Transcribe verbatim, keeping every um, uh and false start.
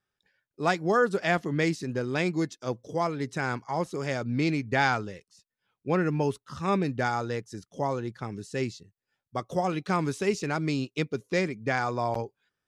Like words of affirmation, the language of quality time also have many dialects. One of the most common dialects is quality conversation. By quality conversation, I mean empathetic dialogue